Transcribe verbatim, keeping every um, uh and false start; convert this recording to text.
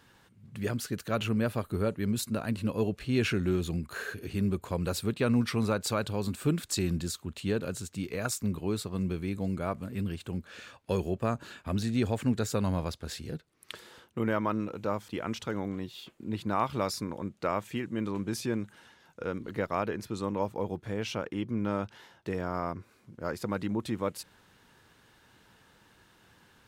Wir haben es jetzt gerade schon mehrfach gehört, wir müssten da eigentlich eine europäische Lösung hinbekommen. Das wird ja nun schon seit zweitausendfünfzehn diskutiert, als es die ersten größeren Bewegungen gab in Richtung Europa. Haben Sie die Hoffnung, dass da noch mal was passiert? Nun ja, man darf die Anstrengungen nicht, nicht nachlassen. Und da fehlt mir so ein bisschen, ähm, gerade insbesondere auf europäischer Ebene, der, ja, ich sag mal, die Motivation.